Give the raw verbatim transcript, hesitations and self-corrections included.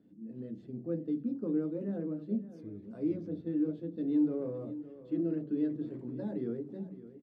en el cincuenta y pico creo que era, algo así. Sí, ahí empecé yo sé, teniendo, siendo un estudiante secundario, ¿viste?